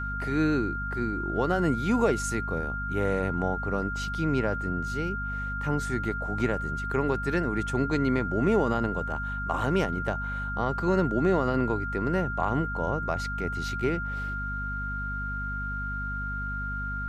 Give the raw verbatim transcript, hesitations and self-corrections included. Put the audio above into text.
그, 그, 원하는 이유가 있을 거예요. 예, 뭐 그런 튀김이라든지 탕수육의 고기라든지 그런 것들은 우리 종근님의 몸이 원하는 거다. 마음이 아니다. 아, 그거는 몸이 원하는 거기 때문에 마음껏 맛있게 드시길